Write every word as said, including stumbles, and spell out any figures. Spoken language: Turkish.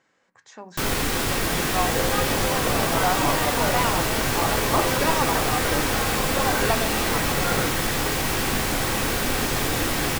Çalışıyor.